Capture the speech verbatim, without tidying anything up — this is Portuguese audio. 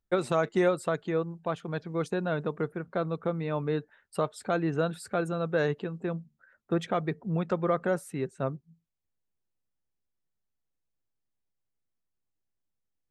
Eu, só que eu, só que eu particularmente não gostei, não. Então eu prefiro ficar no caminhão mesmo, só fiscalizando, fiscalizando a B R, que eu não tenho dor de cabeça, muita burocracia, sabe?